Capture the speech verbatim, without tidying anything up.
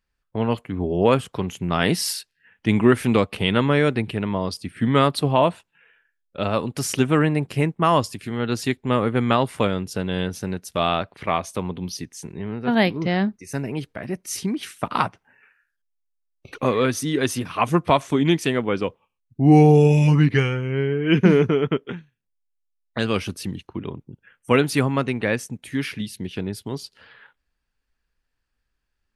Und ich dachte, ja, ist ganz nice. Den Gryffindor kennen wir ja, den kennen wir aus den Filmen auch zuhauf. Uh, und der Slytherin, den kennt man aus. Die Filme, da sieht man über Malfoy und seine, seine zwei Gefraß da mal umsitzen. Korrekt, ja. Die sind eigentlich beide ziemlich fad. Uh, als, ich, als ich Hufflepuff vor ihnen gesehen habe, war ich so, wow, wie geil. Das war schon ziemlich cool da unten. Vor allem, sie haben mal den geilsten Türschließmechanismus.